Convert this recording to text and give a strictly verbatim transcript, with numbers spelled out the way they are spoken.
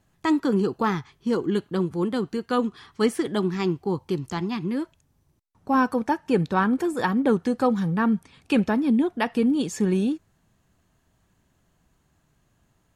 tăng cường hiệu quả, hiệu lực đồng vốn đầu tư công với sự đồng hành của Kiểm toán Nhà nước. Qua công tác kiểm toán các dự án đầu tư công hàng năm, Kiểm toán Nhà nước đã kiến nghị xử lý